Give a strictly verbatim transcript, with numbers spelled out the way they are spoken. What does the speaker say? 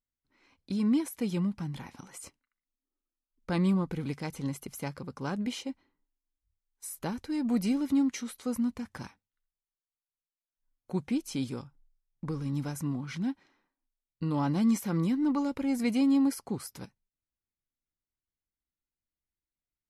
И место ему понравилось. Помимо привлекательности всякого кладбища, статуя будила в нем чувство знатока. Купить ее было невозможно, но она, несомненно, была произведением искусства.